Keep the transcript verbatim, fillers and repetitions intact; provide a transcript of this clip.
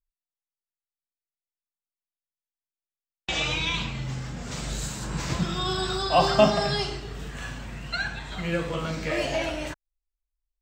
Oh. Mira por la que